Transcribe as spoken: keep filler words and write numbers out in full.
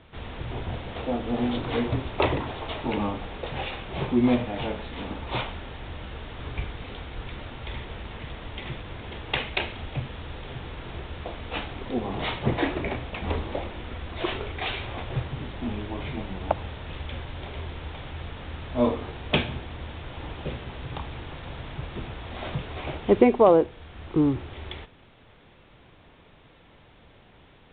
Tuolla on kuin mehdää kaksi. Wow. Oh. I think while it... Mm.